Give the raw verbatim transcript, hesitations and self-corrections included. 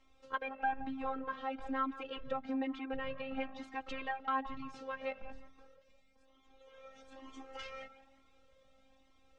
अब beyond the Heights नाम से एक डॉक्यूमेंट्री बनाई गई है जिसका ट्रेलर आज रिलीज हुआ है।